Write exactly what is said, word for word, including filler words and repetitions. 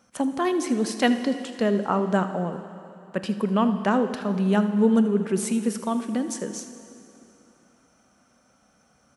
Sometimes he was tempted to tell Auda all, but he could not doubt how the young woman would receive his confidences.